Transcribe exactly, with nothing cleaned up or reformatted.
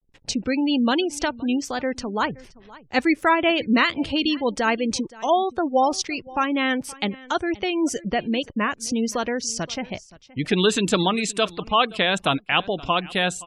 to bring the Money Stuff newsletter to life. Every Friday, Matt and Katie will dive into all the Wall Street finance and other things that make Matt's newsletter such a hit. You can listen to Money Stuff the podcast on Apple Podcasts,